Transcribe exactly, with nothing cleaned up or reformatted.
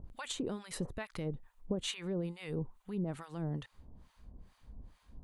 What she only suspected, what she really knew, we never learned.